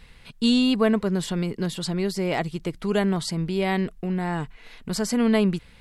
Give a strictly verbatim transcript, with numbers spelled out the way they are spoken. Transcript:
Y bueno, pues nuestro, nuestros amigos de Arquitectura nos envían una, nos hacen una invitación